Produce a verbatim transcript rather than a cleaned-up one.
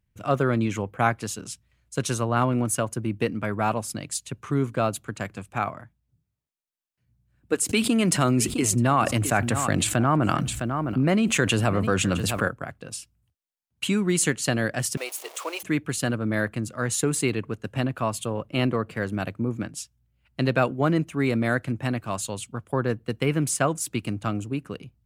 with other unusual practices, such as allowing oneself to be bitten by rattlesnakes to prove God's protective power. But speaking in tongues speaking is in not, tongues in fact, a fringe phenomenon. phenomenon. Many churches have Many a version of this prayer practice. Pew Research Center estimates that twenty-three percent of Americans are associated with the Pentecostal and or charismatic movements, and about one in three American Pentecostals reported that they themselves speak in tongues weekly.